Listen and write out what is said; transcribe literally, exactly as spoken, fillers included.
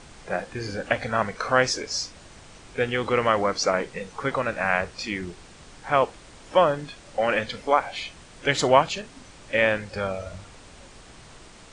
that this is an economic crisis, then you'll go to my website and click on an ad to help fund OnEnterFlash. Thanks for watching, and uh,